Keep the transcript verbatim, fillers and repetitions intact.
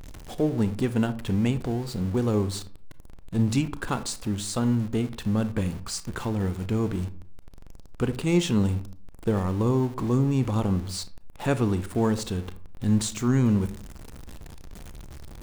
wholly given up to maples and willows, and deep cuts through sun-baked mud-banks the color of adobe. But occasionally there are low, gloomy bottoms, heavily forested and strewn with